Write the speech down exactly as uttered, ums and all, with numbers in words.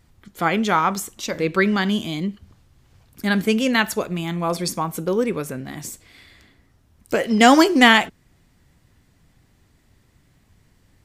find jobs. Sure. They bring money in. And I'm thinking that's what Manuel's responsibility was in this. But knowing that